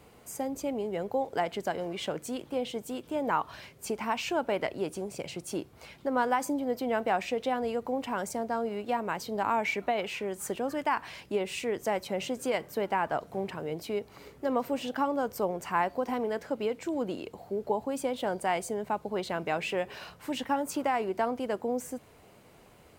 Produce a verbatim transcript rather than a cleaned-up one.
三千名员工来制造用于手机、电视机、电脑、其他设备的液晶显示器。那么拉辛郡的郡长表示，这样的一个工厂相当于亚马逊的二十倍，是此州最大，也是在全世界最大的工厂园区。那么富士康的总裁郭台铭的特别助理胡国辉先生在新闻发布会上表示，富士康期待与当地的公司